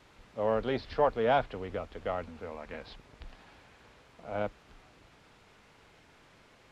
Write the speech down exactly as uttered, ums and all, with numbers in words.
or at least shortly after we got to Gardenville, I guess. Uh,